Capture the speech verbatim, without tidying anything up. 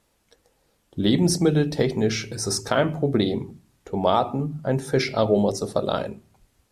Lebensmitteltechnisch ist es kein Problem, Tomaten ein Fischaroma zu verleihen.